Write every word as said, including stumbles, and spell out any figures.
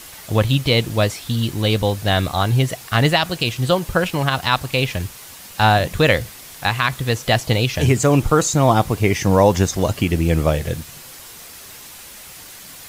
What he did was he labeled them on his on his application, his own personal ha- application, uh, Twitter, a hacktivist destination. His own personal application. We're all just lucky to be invited.